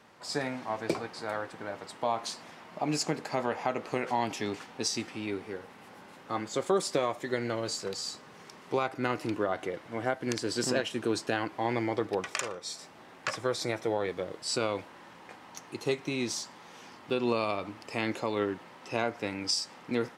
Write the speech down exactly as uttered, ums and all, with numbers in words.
Obviously, because I already took it out of its box. I'm just going to cover how to put it onto the C P U here. Um, so first off, you're going to notice this black mounting bracket. And what happens is this actually goes down on the motherboard first. That's the first thing you have to worry about. So you take these little uh, tan-colored tag things, and they're